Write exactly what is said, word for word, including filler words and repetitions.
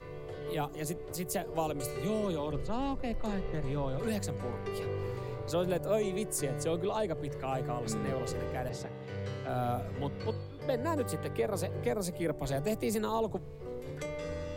Ja, ja sit, sit se valmistaa, joo joo, odotetaan, okei, okay, kahdet eri, joo joo, yhdeksän purkkia. Se on silleen, että oi vitsi, että se on kyllä aika pitkä aika olla se neula siinä kädessä. Öö, mut, mut mennään nyt sitten, kerran se, kerran se kirpasee. Ja tehtiin siinä alku,